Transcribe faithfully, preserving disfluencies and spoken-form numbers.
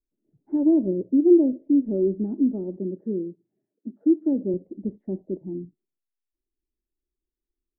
However, even though Shiho was not involved in the coup, Kouprasith distrusted him.